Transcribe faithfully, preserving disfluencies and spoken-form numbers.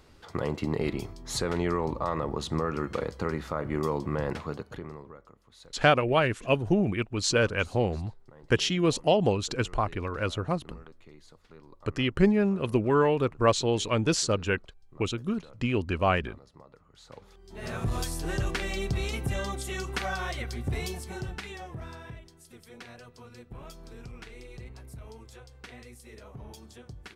nineteen eighty. Seven-year-old Anna was murdered by a thirty-five-year-old man who had a criminal record for sex. Had a wife of whom it was said at home that she was almost as popular as her husband. But the opinion of the world at Brussels on this subject was a good deal divided. Little baby, don't you cry. Everything's gonna be alright. Stiffen that up, pull it up, little lady. I told you, daddy said I'll hold you.